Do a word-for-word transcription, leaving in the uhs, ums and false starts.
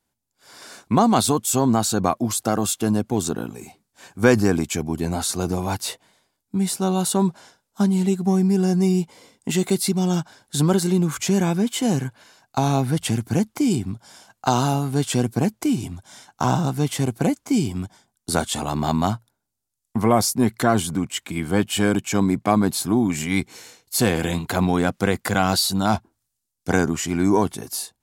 Mama s otcom na seba ustarostene pozreli. Vedeli, čo bude nasledovať. Myslela som, anielik môj milený, že keď si mala zmrzlinu včera večer a večer predtým a večer predtým a večer predtým, začala mama. Vlastne každúčky večer, čo mi pamäť slúži, cérenka moja prekrásna, prerušil ju otec.